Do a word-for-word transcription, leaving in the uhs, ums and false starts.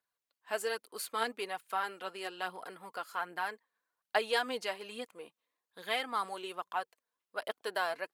حضرت عثمان بن عفان رضی اللہ عنہ کا خاندان ایام جاہلیت میں غیر معمولی وقعت و اقتدار رکھتا